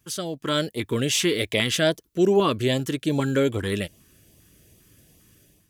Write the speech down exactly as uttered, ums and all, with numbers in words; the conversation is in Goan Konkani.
दोन वर्सां उपरांत एकुणीसशें एक्यायशांत पूर्व अभियांत्रिकी मंडळ घडयलें.